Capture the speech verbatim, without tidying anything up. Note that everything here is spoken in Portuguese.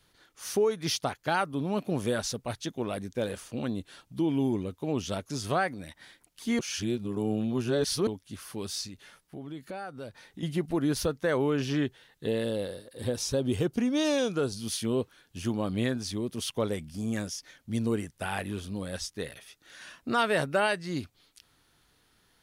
foi destacado numa conversa particular de telefone do Lula com o Jacques Wagner, que o Chidrumo já esperou que fosse publicada e que por isso até hoje é, recebe reprimendas do senhor Gilmar Mendes e outros coleguinhas minoritários no S T F. Na verdade,